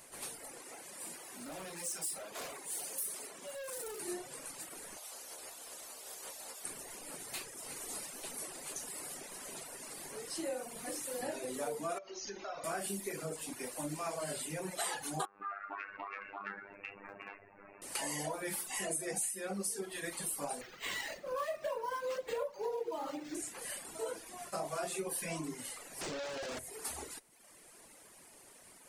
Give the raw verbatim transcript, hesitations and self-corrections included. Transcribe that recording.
Não é necessário. Eu te amo, mas tu é. E agora você tá laje interrupting, que é quando uma lajinha interrompe. A hora exercendo o seu direito de fala. Vai tomar no teu cu, Marcos. Tavagem ofende. É...